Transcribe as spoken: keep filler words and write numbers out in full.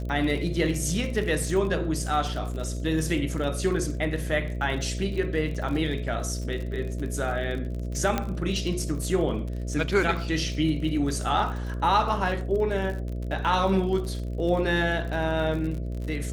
eine idealisierte Version der U S A schaffen. Das, deswegen, die Föderation ist im Endeffekt ein Spiegelbild Amerikas mit, mit, mit seinen gesamten politischen Institutionen. Sind Natürlich. praktisch wie, wie die U S A, aber halt ohne äh, Armut, ohne ähm, die